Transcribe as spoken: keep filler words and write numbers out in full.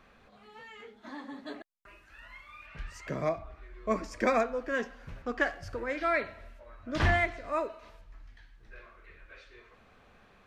Scott. Oh, Scott, look at this. Look at Scott, where are you going? Look at this. Oh.